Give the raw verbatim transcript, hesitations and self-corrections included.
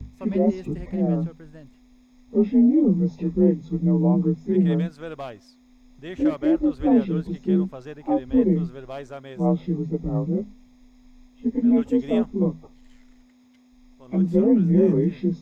Somente este requerimento, senhor presidente. Requerimentos verbais. Deixo aberto aos vereadores que queiram fazer requerimentos verbais à mesa. Vereador Tigrinho. Boa noite, senhor presidente.